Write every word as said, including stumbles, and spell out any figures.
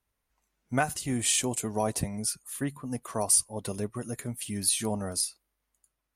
Matthew's shorter writings frequently cross or deliberately confuse genres.